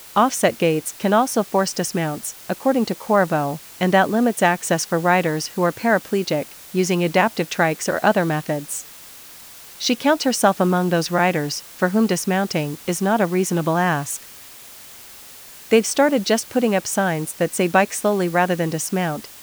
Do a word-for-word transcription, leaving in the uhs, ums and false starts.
Offset gates can also force dismounts, according to Corvo, and that limits access for riders who are paraplegic, using adaptive trikes or other methods. She counts herself among those riders for whom dismounting is not a reasonable ask. They've started just putting up signs that say bike slowly rather than dismount,